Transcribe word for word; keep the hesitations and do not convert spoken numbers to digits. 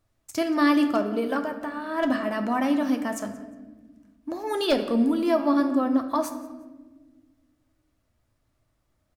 Hostel मालिकहरूले लगातार भाडा बढाइरहेका छन्। म उनीहरूको मूल्य वहन गर्न अस